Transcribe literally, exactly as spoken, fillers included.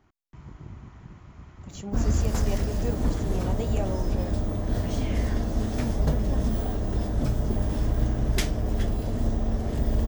почему сосед сверлит дырку в стене, надоело уже.